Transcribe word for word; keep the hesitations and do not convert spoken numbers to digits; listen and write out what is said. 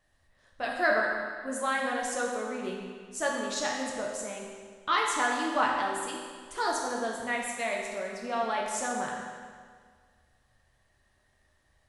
But Herbert was lying on a sofa reading, suddenly shut his book, saying, "I tell you what, Elsie, tell us one of those nice fairy stories we all like so much."